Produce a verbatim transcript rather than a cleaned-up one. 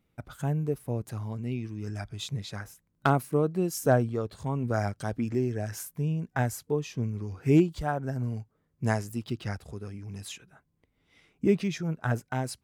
لبخند فاتحانه‌ای روی لبش نشست. افراد صیادخان و قبیله رستین اسباشون رو هی کردن و نزدیک کدخدا یونس شدن. یکیشون از اسب